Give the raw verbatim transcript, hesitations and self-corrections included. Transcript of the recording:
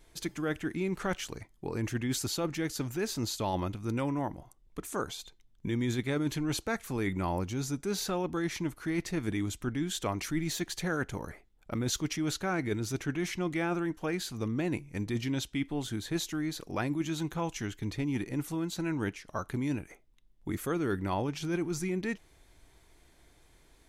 Artistic Director Ian Crutchley will introduce the subjects of this installment of The No Normal. But first, New Music Edmonton respectfully acknowledges that this celebration of creativity was produced on Treaty six territory. Amiskwaciwâskahikan is the traditional gathering place of the many Indigenous peoples whose histories, languages, and cultures continue to influence and enrich our community. We further acknowledge that it was the Indigenous